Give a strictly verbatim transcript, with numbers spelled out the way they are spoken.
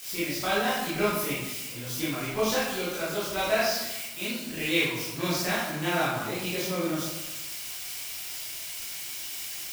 cien espalda y bronce en los cien mariposa y otras dos platas en relevos. No está nada mal, ¿eh? Quizás es uno que nos